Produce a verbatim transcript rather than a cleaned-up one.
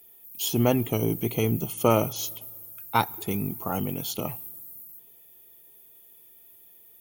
Semenko became the first acting Prime Minister.